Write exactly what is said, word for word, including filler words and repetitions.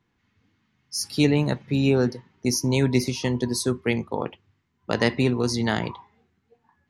Skilling appealed this new decision to the Supreme Court, but the appeal was denied.